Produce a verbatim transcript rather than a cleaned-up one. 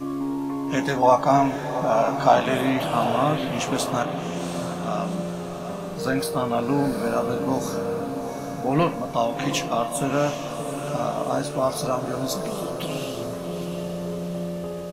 հետևական քայլերի համար, ինչպես նաև զենք ստանալու վերաբերող բոլոր մտահոգիչ հարցերը այս բարձր ամբիոնից